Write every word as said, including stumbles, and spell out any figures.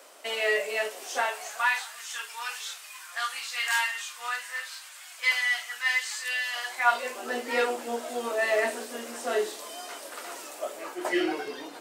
É, é puxar os mais puxadores, aligeirar as coisas, é, mas é, realmente manter um pouco é, essas tradições.